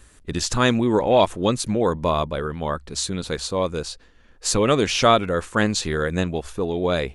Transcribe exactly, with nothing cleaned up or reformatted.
"It is time we were off once more, Bob," I remarked as soon as I saw this. "So another shot at our friends here, and then we'll fill away."